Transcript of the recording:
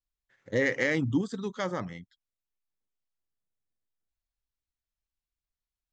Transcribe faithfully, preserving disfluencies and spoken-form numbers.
É, é a indústria do casamento.